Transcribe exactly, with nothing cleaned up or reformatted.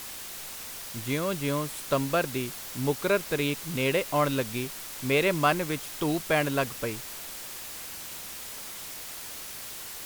ਜਿਉਂ-ਜਿਉਂ ਸਤੰਬਰ ਦੀ ਮੁਕਰਰ ਤਰੀਕ ਨੇੜੇ ਆਉਣ ਲੱਗੀ, ਮੇਰੇ ਮਨ ਵਿਚ ਧੂਹ ਪੈਣ ਲੱਗ ਪਈ.